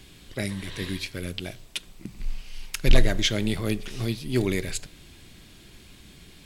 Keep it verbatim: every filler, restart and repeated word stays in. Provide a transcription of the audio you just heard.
Rengeteg ügyfeled lett. Vagy legalábbis annyi, hogy, hogy jól éreztem.